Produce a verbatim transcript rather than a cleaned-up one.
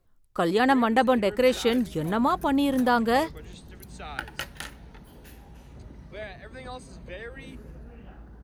கல்யாண மண்டபம் டெக்கரேஷன் என்னமா பண்ணி இருந்தாங்க.